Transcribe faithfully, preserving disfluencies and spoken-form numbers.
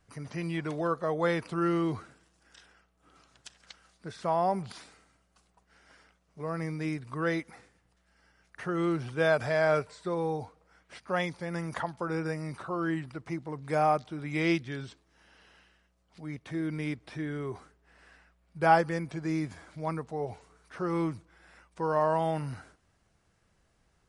continue to work our way through the Psalms, learning these great truths that have so strengthened and comforted and encouraged the people of God through the ages. We too need to dive into these wonderful truths for our own